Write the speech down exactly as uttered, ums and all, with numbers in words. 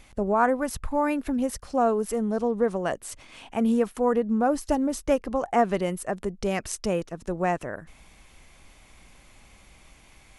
The water was pouring from his clothes in little rivulets, and he afforded most unmistakable evidence of the damp state of the weather.